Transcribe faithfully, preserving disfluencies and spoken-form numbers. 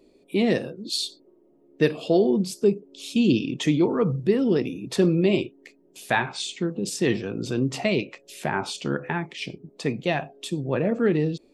is that holds the key to your ability to make faster decisions and take faster action to get to whatever it is